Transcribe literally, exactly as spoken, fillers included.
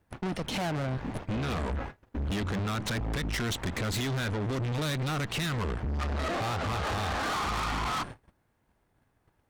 With a camera. No. You cannot take pictures because you have a wooden leg, not a camera. Ha ha ha.